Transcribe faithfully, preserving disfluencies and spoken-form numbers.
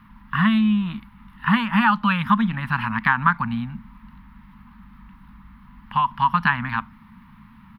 ให้ให้ให้เอาตัวเองเข้าไปอยู่ในสถานการณ์มากกว่านี้พอพอเข้าใจไหมครับ